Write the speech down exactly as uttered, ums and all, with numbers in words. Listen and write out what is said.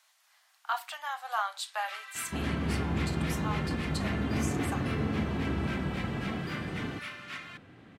After an avalanche buried the skiing resort, it was hard to return to Sasaki.